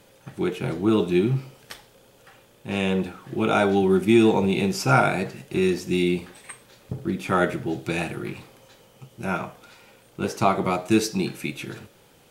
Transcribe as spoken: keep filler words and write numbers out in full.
which I will do. And what I will reveal on the inside is the rechargeable battery. Now, let's talk about this neat feature.